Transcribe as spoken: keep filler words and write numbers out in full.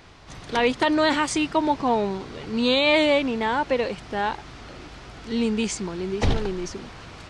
La vista no es así como con nieve ni nada, pero está lindísimo, lindísimo, lindísimo.